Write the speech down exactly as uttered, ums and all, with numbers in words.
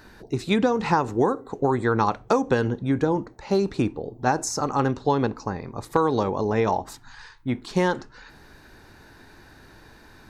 If you don't have work or you're not open, you don't pay people. That's an unemployment claim, a furlough, a layoff. You can't